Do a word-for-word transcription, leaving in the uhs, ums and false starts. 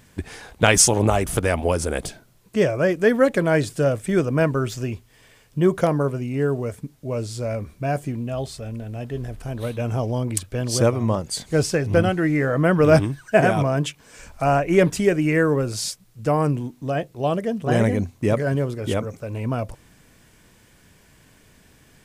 nice little night for them, wasn't it? Yeah, they, they recognized a few of the members. The newcomer of the year with was uh, Matthew Nelson, and I didn't have time to write down how long he's been with Seven them. months. I was going to say, it's mm-hmm. been under a year. I remember that, mm-hmm. that yeah. much. Uh, E M T of the year was Don La- Lanigan? Lanigan, yep. Okay, I knew I was going to yep. screw up that name up.